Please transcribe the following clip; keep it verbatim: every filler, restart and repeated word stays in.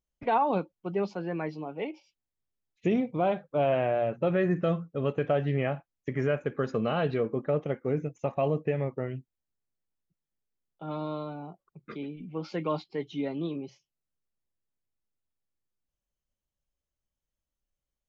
Legal, podemos fazer mais uma vez? Sim, vai. É, talvez então. Eu vou tentar adivinhar. Se quiser ser personagem ou qualquer outra coisa, só fala o tema pra mim. Ah, ok. Você gosta de animes?